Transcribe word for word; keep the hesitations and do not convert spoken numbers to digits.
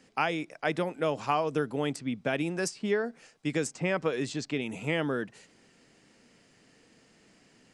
I, I don't know how they're going to be betting this here because Tampa is just getting hammered.